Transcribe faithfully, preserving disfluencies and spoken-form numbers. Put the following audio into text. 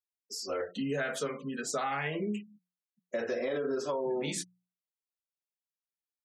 Sir. Do you have something for me to sign? At the end of this whole...